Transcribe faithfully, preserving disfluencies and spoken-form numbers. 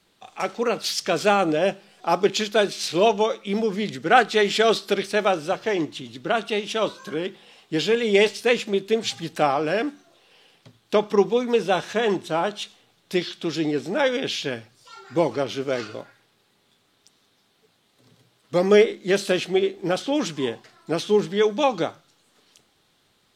akurat wskazane, aby czytać słowo i mówić: bracia i siostry, chcę was zachęcić. Bracia i siostry, jeżeli jesteśmy tym szpitalem, to próbujmy zachęcać tych, którzy nie znają jeszcze Boga żywego. Bo my jesteśmy na służbie, na służbie u Boga.